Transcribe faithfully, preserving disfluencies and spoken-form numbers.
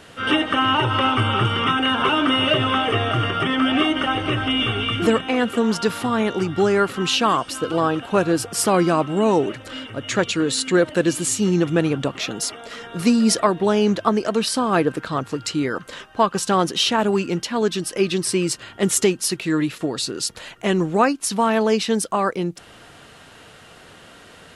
Their anthems defiantly blare from shops that line Quetta's Saryab Road, a treacherous strip that is the scene of many abductions. These are blamed on the other side of the conflict here, Pakistan's shadowy intelligence agencies and state security forces. And rights violations are in